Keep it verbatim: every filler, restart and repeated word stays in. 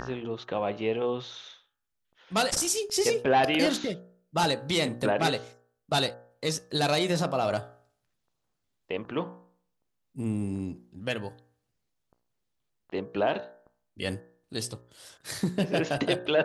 De los caballeros... Vale, sí, sí, sí, templarios. sí. Vale, bien, templarios. vale, vale. Es la raíz de esa palabra. ¿Templo? Mm, verbo. ¿Templar? Bien, listo. Es templar.